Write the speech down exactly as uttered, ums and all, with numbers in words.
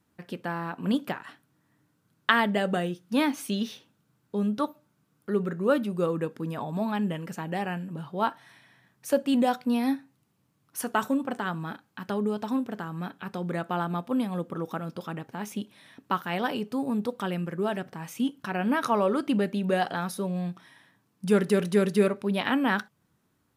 kita menikah, ada baiknya sih untuk lu berdua juga udah punya omongan dan kesadaran bahwa setidaknya setahun pertama atau dua tahun pertama atau berapa lama pun yang lu perlukan untuk adaptasi, pakailah itu untuk kalian berdua adaptasi. Karena kalau lu tiba-tiba langsung jor-jor-jor-jor punya anak,